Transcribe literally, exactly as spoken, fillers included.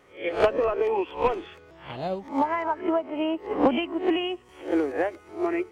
Satu ada Usman. Hello. Mahal waktu diri. Budi Gutli. Hello, Zach. Morning.